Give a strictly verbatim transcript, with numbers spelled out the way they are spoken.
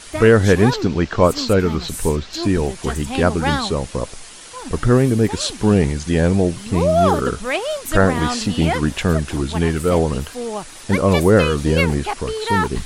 Bear had instantly caught sight of the supposed seal, for he gathered himself up, preparing to make a spring as the animal came nearer, apparently seeking to return to his native element, and unaware of the enemy's proximity.